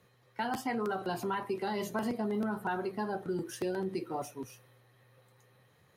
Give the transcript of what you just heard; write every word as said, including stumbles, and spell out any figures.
Cada cèl·lula plasmàtica és bàsicament una fàbrica de producció d'anticossos.